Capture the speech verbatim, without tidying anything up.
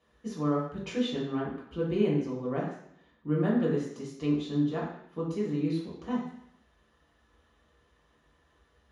These were of patrician rank, plebeians all the rest. Remember this distinction, Jack, for 'tis a useful test.